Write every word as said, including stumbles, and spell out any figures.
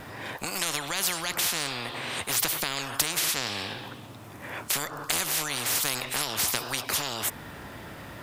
No, the resurrection is the foundation for everything else that we call